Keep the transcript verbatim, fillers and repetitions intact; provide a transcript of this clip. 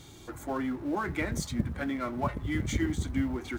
for you or against you, depending on what you choose to do with your